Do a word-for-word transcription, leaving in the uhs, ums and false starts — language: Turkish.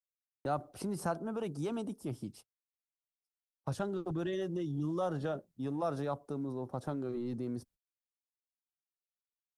Ya şimdi serpme börek yemedik ya hiç. Paçanga böreğine de yıllarca yıllarca yaptığımız o paçanga yediğimiz